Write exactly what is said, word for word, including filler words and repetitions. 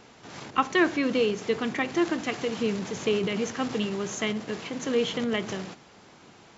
After a few days, the contractor contacted him to say that his company was sent a cancellation letter.